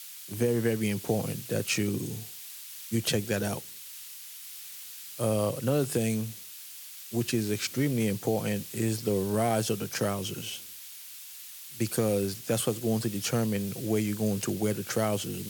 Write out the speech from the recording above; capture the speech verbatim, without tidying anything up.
very, very important that you you check that out. Uh, another thing, which is extremely important, is the rise of the trousers, because that's what's going to determine where you're going to wear the trousers